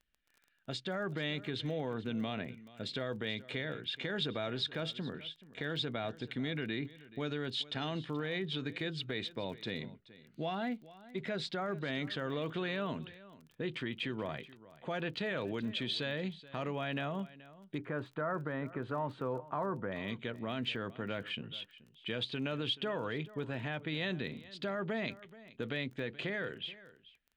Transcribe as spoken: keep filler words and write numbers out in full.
A star bank is more than money. A star bank cares, cares about its customers, cares about the community, whether it's town parades or the kids' baseball team. Why? Because star banks are locally owned. They treat you right. Quite a tale, wouldn't you say? How do I know? Because Star Bank is also our bank at Ronshare Productions. Just another story with a happy ending. Star Bank, the bank that cares.